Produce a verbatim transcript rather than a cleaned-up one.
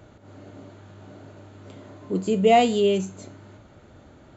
у тебя есть